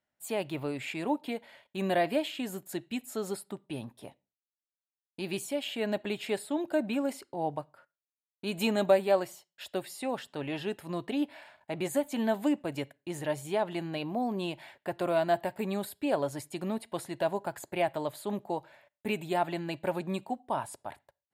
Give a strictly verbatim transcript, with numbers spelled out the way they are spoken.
тягивающий руки и норовящий зацепиться за ступеньки. И висящая на плече сумка билась о бок. И Дина боялась, что все, что лежит внутри, обязательно выпадет из разъявленной молнии, которую она так и не успела застегнуть после того, как спрятала в сумку предъявленный проводнику паспорт.